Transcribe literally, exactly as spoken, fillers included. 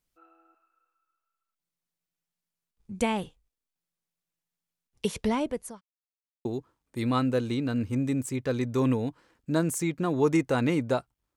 Day. Ich bleibe zu. ವಿಮಾನ್ದಲ್ಲಿ ನನ್ ಹಿಂದಿನ್ ಸೀಟಲ್ಲಿದ್ದೋನು ನನ್ ಸೀಟ್ನ ಓದಿತಾನೇ ಇದ್ದ.